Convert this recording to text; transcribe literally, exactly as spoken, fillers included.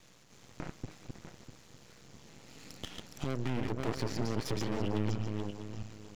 Убили после смерти Брежнева.